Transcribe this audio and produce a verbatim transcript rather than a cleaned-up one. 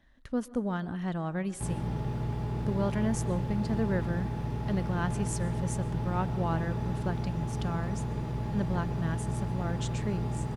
'Twas the one I had already seen, the wilderness sloping to the river, and the glassy surface of the broad water reflecting the stars and the black masses of large trees.